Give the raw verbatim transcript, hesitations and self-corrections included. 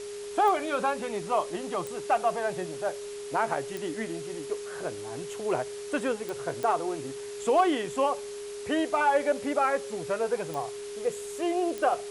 摧毁女友滩潜艇之后，零九四弹道飞弹潜艇在南海基地、玉林基地就很难出来，这就是一个很大的问题。所以说 ，P 八 A 跟 P 八 A 组成了这个什么一个新的